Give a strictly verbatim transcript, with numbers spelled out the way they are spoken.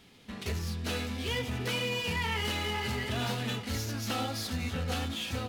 Kiss me, kiss me, yeah. Now your kisses are sweeter than sugar.